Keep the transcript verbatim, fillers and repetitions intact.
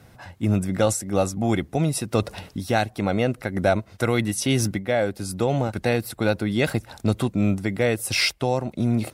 И надвигался глаз бури. Помните тот яркий момент, когда трое детей сбегают из дома, пытаются куда-то уехать, но тут надвигается шторм, и у них